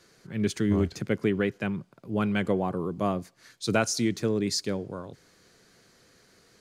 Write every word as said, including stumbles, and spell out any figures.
industry, we right. would typically rate them one megawatt or above. So that's the utility scale world.